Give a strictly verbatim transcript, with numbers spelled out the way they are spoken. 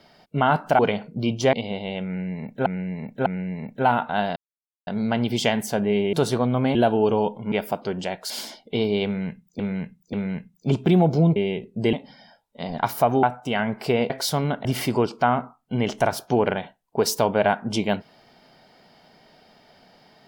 ma attrae di eh, la, la, la eh, magnificenza di secondo me il lavoro che ha fatto Jackson. E, e, e, il primo punto è del, eh, a favore anche Jackson difficoltà nel trasporre quest'opera gigante.